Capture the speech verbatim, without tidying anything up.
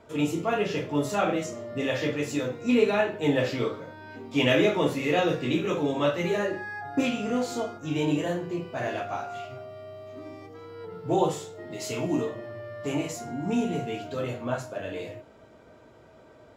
principales responsables de la represión ilegal en La Rioja, quien había considerado este libro como material peligroso y denigrante para la patria. Vos, de seguro, tenés miles de historias más para leer.